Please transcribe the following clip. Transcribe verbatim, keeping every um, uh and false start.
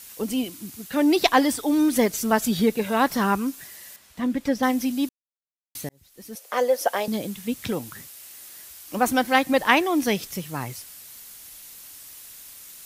und Sie können nicht alles umsetzen, was Sie hier gehört haben, dann bitte seien Sie lieb mit sich selbst. Es ist alles eine Entwicklung. Und was man vielleicht mit einundsechzig weiß,